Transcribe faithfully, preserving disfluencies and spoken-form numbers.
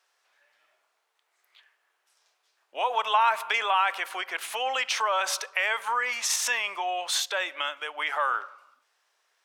What would life be like if we could fully trust every single statement that we heard?